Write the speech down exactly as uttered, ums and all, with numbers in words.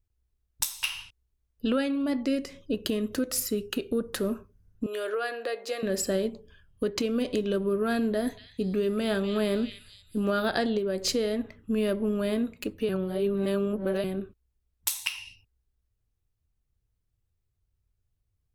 Lweny madit i kind Tutsi ki Hutu nyo Rwanda Genocide otime i lobo Rwanda i dwe me ang'wen i mwaka alip acel mia abung'wen ki pyera ng'wen.